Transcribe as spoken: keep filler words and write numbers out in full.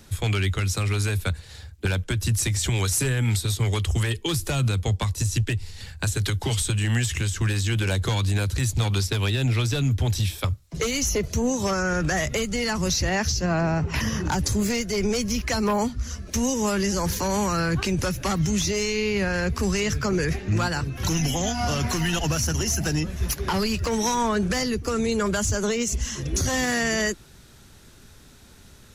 enfants de l'école Saint-Joseph de la petite section C M se sont retrouvés au stade pour participer à cette course du muscle sous les yeux de la coordinatrice nord-de-sévrienne Josiane Pontif. Et c'est pour euh, bah, aider la recherche euh, à trouver des médicaments pour euh, les enfants euh, qui ne peuvent pas bouger, euh, courir comme eux. Voilà. Combran, euh, commune ambassadrice cette année. Ah oui, Combran, une belle commune ambassadrice, très